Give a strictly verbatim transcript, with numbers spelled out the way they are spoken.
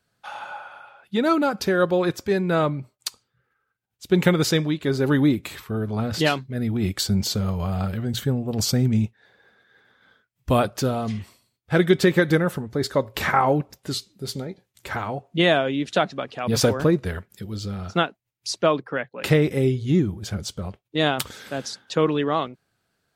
You know, not terrible. It's been um, it's been kind of the same week as every week for the last yeah. many weeks, and so uh, everything's feeling a little samey. But um, had a good takeout dinner from a place called Cow this this night. Cow. Yeah, you've talked about Cow. Yes, before. I played there. It was. Uh, it's not spelled correctly. K A U is how it's spelled. Yeah, that's totally wrong.